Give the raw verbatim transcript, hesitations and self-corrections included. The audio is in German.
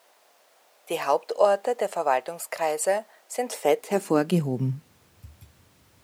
Die Hauptorte der Verwaltungskreise sind fett hervorgehoben.